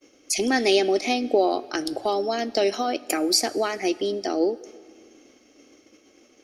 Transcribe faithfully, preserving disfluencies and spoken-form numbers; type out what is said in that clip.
請問你有冇聽過銀礦灣對開九室灣喺邊度？